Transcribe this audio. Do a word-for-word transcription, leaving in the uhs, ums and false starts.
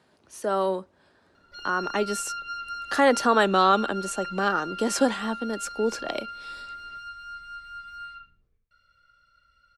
So um, I just kind of tell my mom, I'm just like, Mom, guess what happened at school today?